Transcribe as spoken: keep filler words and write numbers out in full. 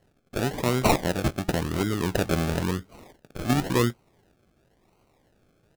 Buchhalter arbeitet unter Namen und unter dem Namen Cleveland